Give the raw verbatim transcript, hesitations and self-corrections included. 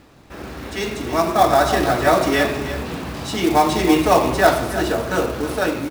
经警方到达现场了解，系黄姓民众驾驶自小客不慎于